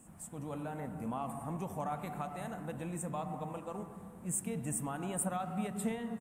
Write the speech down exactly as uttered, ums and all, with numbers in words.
इसको जो अल्लाह ने दिमाग, हम जो खुराकें खाते हैं ना, मैं जल्दी से बात मुकम्मल करूं, इसके जिस्मानी असरात भी अच्छे हैं,